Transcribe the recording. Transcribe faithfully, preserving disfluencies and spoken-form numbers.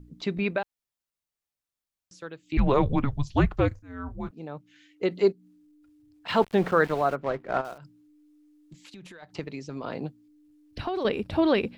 to be back, sort of feel out what it was like back there. What you know, it it helped encourage a lot of like uh, future activities of mine. Totally, totally.